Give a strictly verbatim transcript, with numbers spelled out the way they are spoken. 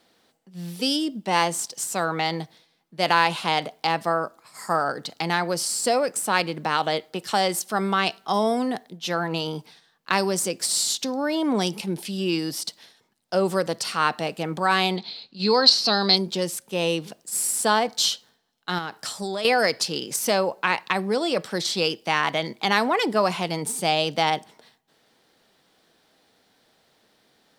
the best sermon that I had ever heard. And I was so excited about it because from my own journey, I was extremely confused over the topic. And Brian, your sermon just gave such uh, clarity. So I, I really appreciate that. And, and I want to go ahead and say that